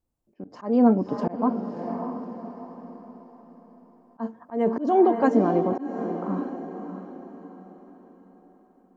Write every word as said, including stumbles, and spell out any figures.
좀 잔인한 것도 잘 봐? 아 아니요. 그 정도까진 아니거든. 아.